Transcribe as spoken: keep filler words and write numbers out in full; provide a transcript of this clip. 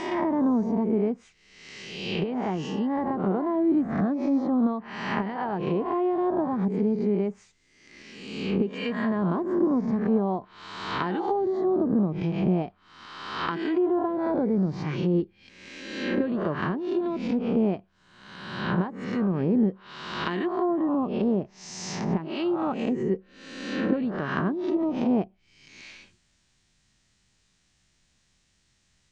からのお知らせです。現在、新型コロナウイルス感染症の神奈川警戒アラートが発令中です。適切なマスクの着用、アルコール消毒の徹底、アクリル板などでの遮蔽、距離と換気の徹底、マスクの エム、アルコールの エー、遮蔽の エス、距離と換気の ケー、